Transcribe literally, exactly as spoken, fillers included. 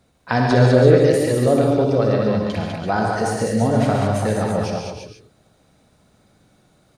الجزایر استقلال خود را اعلام کرد و از استعمار فرانسه رها شد.